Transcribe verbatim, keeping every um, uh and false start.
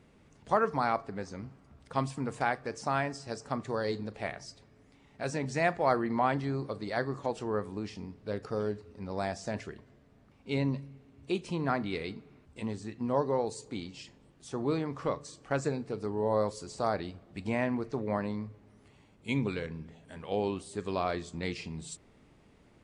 Part of my optimism comes from the fact that science has come to our aid in the past. As an example, I remind you of the agricultural revolution that occurred in the last century. In eighteen ninety-eight, in his inaugural speech, Sir William Crookes, President of the Royal Society, began with the warning, "England and all civilized nations